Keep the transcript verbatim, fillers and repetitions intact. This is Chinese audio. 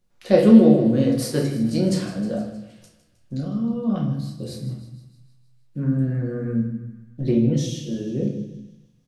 在中国我们也吃的挺经常的，那这个什么？嗯，零食。